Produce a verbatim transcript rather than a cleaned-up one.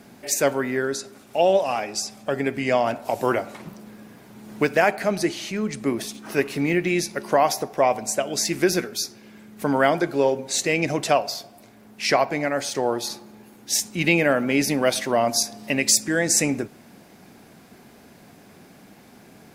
Several years, all eyes are going to be on Alberta. With that comes a huge boost to the communities across the province that will see visitors from around the globe staying in hotels, shopping in our stores, eating in our amazing restaurants, and experiencing the